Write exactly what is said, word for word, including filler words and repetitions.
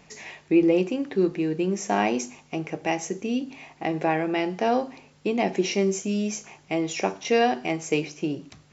relating to building size and capacity, environmental inefficiencies, and structure and safety.